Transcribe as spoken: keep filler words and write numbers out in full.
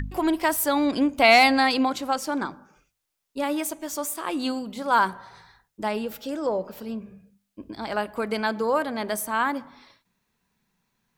comunicação interna e motivacional. E aí essa pessoa saiu de lá. Daí eu fiquei louca. Eu falei, ela é coordenadora, né, dessa área.